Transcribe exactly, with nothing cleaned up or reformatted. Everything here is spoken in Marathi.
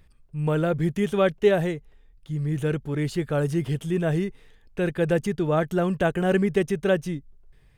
मला भीतीच वाटते आहे की मी जर पुरेशी काळजी घेतली नाही तर कदाचित वाट लावून टाकणार मी त्या चित्राची.